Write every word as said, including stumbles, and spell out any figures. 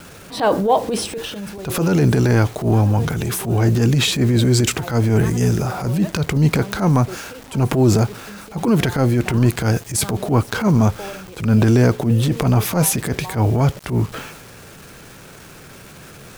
Tafadhali endelea kuwa mwangalifu. Haijalishi vizuizi tutakavyoregeza havitatumika kama tunapouza. Hakuna vitakavyotumika isipokuwa kama tunaendelea kujipa nafasi katika watu